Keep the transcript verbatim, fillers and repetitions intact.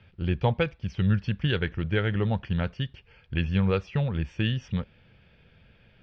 Les tempêtes qui se multiplient avec le dérèglement climatique, les inondations, les séismes